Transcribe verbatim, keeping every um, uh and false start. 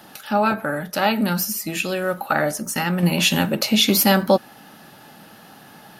However, diagnosis usually requires examination of a tissue sample.